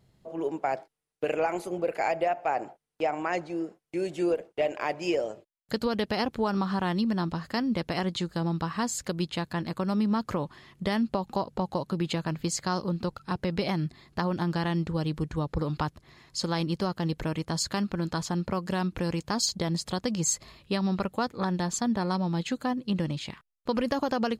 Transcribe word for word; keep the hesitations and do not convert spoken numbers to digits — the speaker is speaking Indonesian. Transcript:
puluh empat berlangsung berkeadapan, yang maju, jujur, dan adil. Ketua D P R Puan Maharani menambahkan D P R juga membahas kebijakan ekonomi makro dan pokok-pokok kebijakan fiskal untuk A P B N tahun anggaran dua ribu dua puluh empat. Selain itu akan diprioritaskan penuntasan program prioritas dan strategis yang memperkuat landasan dalam memajukan Indonesia. Pemerintah Kota Balikpapan